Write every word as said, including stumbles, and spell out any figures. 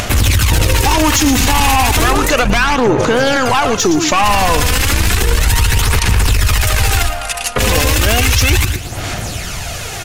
Why would you fall, bro? We could have battled, cuz. Why would you fall? Come on, man.